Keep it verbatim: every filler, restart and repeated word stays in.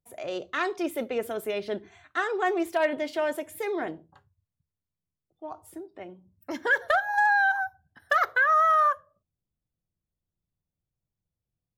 a anti-simping association. And when we started the show, I was like, Simran, what's simping?